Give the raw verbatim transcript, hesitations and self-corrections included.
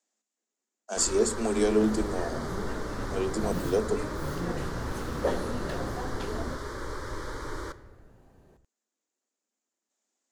Así es, murió el último, el último piloto.